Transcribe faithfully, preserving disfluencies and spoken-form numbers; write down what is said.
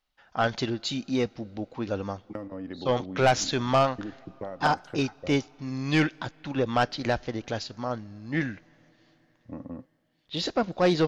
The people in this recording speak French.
Ancelotti y est pour beaucoup également. Non, non, il est Son beaucoup, classement il est, il est pas, a été nul à tous les matchs. Il a fait des classements nuls. Mm-hmm. Je ne sais pas pourquoi ils ont